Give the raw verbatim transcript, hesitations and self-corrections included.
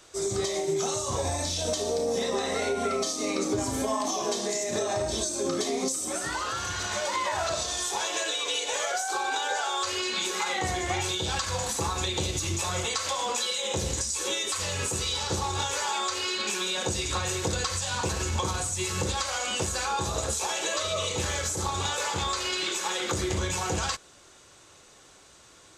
Yeah, my name ain't changed, but I'm far from the man that I used to be. Finally the herbs come around. Behind me when the album for me get it by the phone, yeah. Sweet sensei come around. Me a take a little tap and pass it around town. Finally the herbs come around. Behind me when my